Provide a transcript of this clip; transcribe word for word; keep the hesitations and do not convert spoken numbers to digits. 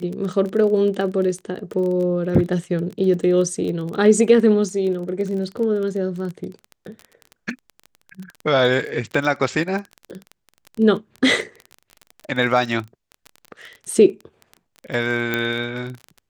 sí, mejor pregunta por esta, por habitación. Y yo te digo sí, no. Ahí sí que hacemos sí, no, porque si no es como demasiado fácil. Vale, ¿está en la cocina? No, En el baño. sí, El...